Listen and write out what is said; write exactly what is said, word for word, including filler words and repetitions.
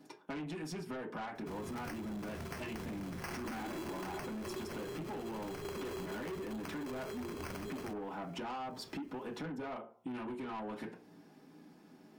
I mean, it's just very practical. It's not even that anything dramatic will happen. It's just that people will get married, and it turns out people will have jobs. People, it turns out, you know, we can all look at